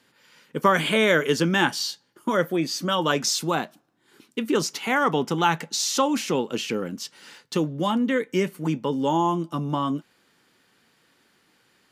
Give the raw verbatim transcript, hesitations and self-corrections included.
If our hair is a mess, or if we smell like sweat, it feels terrible to lack social assurance, to wonder if we belong among